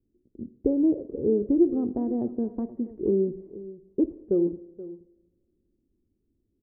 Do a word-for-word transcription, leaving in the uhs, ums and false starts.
Denne, øh, dette program, der er det altså faktisk øh, et sted.